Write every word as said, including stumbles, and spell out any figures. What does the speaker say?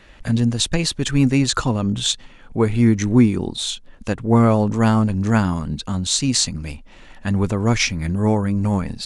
and in the space between these columns were huge wheels that whirled round and round unceasingly and with a rushing and roaring noise.